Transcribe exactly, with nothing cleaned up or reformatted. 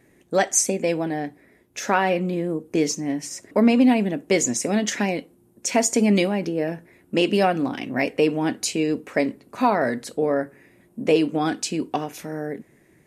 Let's say they want to try a new business, or maybe not even a business. They want to try testing a new idea, maybe online, right? They want to print cards, or they want to offer